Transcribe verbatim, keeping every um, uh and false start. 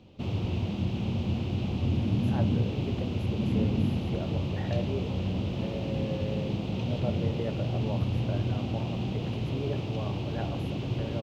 صعب جدا بالنسبة لي في الوقت الحالي، نظرا لضيق الوقت فأنا مرهق بالكثير ولا أستطيع